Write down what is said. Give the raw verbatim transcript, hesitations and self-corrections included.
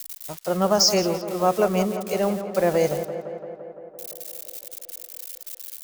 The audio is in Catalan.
Però no va ser-ho, probablement era un prevere.